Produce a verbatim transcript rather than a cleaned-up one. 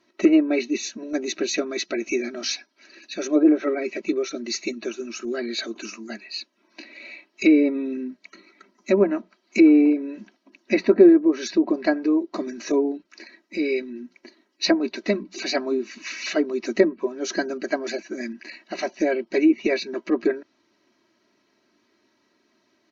teñen máis dis, unha dispersión máis parecida a nosa. O sea, os modelos organizativos son distintos de uns lugares a outros lugares. E, e bueno, e, isto que vos estou contando comenzou eh, xa moito tempo, xa moi, fai moito tempo. Nos cando empezamos a, a facer pericias no propio